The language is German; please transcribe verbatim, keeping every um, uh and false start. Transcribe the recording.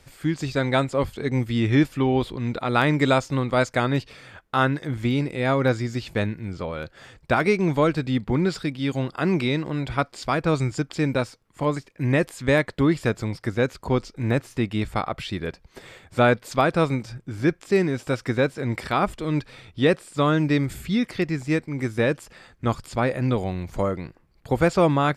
fühlt sich dann ganz oft irgendwie hilflos und alleingelassen und weiß gar nicht, an wen er oder sie sich wenden soll. Dagegen wollte die Bundesregierung angehen und hat zweitausendsiebzehn das Vorsicht Netzwerkdurchsetzungsgesetz, kurz NetzDG, verabschiedet. Seit zweitausendsiebzehn ist das Gesetz in Kraft und jetzt sollen dem viel kritisierten Gesetz noch zwei Änderungen folgen. Professor Marc